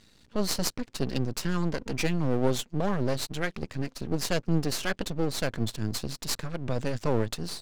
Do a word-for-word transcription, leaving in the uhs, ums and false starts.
It was suspected in the town that the general was more or less directly connected with certain disreputable circumstances discovered by the authorities,